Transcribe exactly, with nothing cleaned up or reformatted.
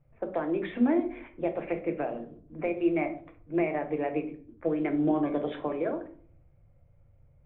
Θα το ανοίξουμε για το φεστιβάλ. Δεν είναι μέρα δηλαδή που είναι μόνο για το σχολείο.